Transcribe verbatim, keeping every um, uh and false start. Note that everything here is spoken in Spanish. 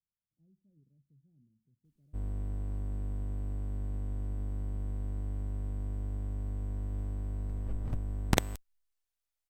Alfa y rayos gamma, posee